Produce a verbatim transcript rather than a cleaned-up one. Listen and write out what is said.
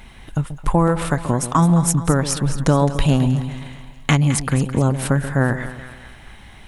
of poor Freckles almost burst with dull pain and his great love for her.